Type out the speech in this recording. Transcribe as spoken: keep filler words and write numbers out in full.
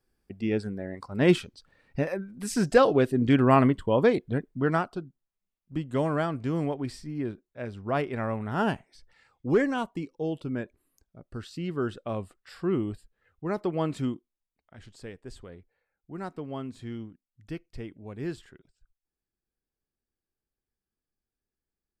ideas and their inclinations. And this is dealt with in Deuteronomy twelve eight. We're not to be going around doing what we see as, as right in our own eyes. We're not the ultimate uh, perceivers of truth. We're not the ones who, I should say it this way, we're not the ones who dictate what is truth.